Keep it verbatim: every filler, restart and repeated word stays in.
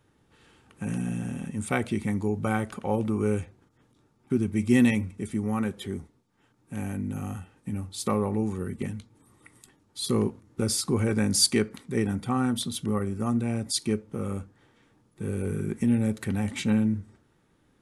Uh, in fact, you can go back all the way to the beginning if you wanted to, and uh, you know, start all over again. So let's go ahead and skip date and time since we've already done that. Skip uh, the internet connection.